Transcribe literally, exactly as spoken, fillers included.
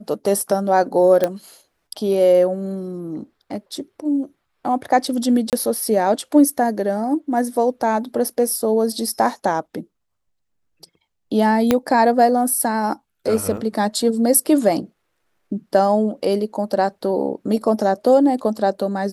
Tô testando agora, que é um, é tipo um, é um aplicativo de mídia social, tipo um Instagram, mas voltado para as pessoas de startup. E aí o cara vai lançar esse Aham. aplicativo mês que vem. Então ele contratou, me contratou, né? Contratou mais